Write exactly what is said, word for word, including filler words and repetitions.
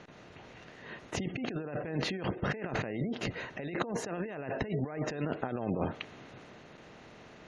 Typique de la peinture pré-raphaélique, elle est conservée à la Tate Britain à Londres.